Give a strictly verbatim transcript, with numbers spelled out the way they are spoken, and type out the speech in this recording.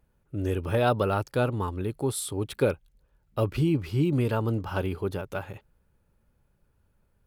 निर्भया बलात्कार मामले को सोच कर अभी भी मेरा मन भारी हो जाता है।